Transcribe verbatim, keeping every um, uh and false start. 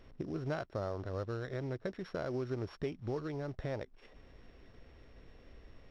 It was not found, however, and the countryside was in a state bordering on panic.